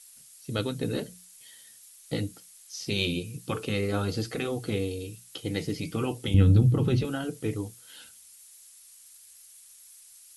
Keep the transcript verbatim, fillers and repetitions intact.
¿Sí me hago entender? En- sí, porque a veces creo que, que necesito la opinión de un profesional, pero